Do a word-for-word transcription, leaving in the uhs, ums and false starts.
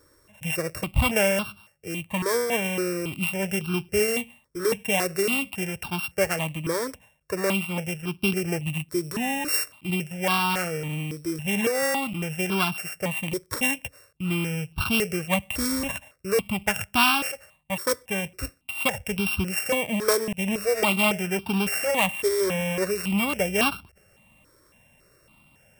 des entrepreneurs et comment euh, ils ont développé le T A D, qui est le transport à la demande, comment ils ont développé les mobilités douces, les voies euh, de vélo, le vélo à assistance électrique, le prêt de voitures, l'autopartage, en fait euh, toutes sortes de solutions ou même des nouveaux moyens de locomotion assez euh, originaux d'ailleurs.